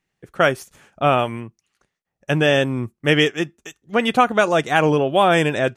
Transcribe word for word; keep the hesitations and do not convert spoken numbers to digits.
if Christ. Um, and then maybe it, it, it, when you talk about like add a little wine and add